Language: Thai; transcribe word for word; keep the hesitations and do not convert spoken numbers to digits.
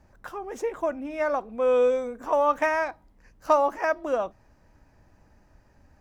เขาไม่ใช่คนเหี้ยหรอกมึงเขาแค่เขาแค่เบื่อ